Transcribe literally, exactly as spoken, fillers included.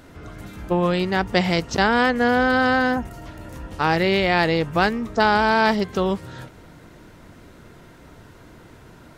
कोई ना पहचाना, अरे अरे बनता है तो